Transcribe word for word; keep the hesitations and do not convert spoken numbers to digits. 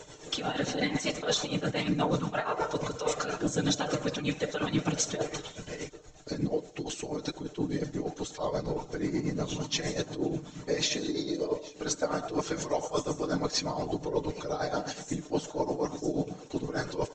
Какива референции това ще ни даде много добра подготовка за нещата, които ни в тепърва ни предстоят. Едно от условията, които ви е било поставено при назначението, беше ли представянето в Европа да бъде максимално добро до края или по-скоро върху подобрението в